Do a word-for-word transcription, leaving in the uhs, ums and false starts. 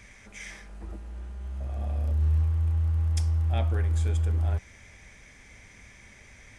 um, operating system on